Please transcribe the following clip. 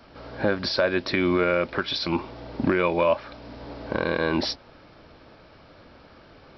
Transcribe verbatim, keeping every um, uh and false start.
have decided to uh, purchase some real wealth and